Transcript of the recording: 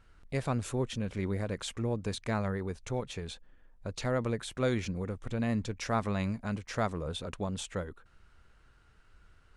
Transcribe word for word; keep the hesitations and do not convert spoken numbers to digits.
If unfortunately we had explored this gallery with torches, a terrible explosion would have put an end to travelling and travellers at one stroke.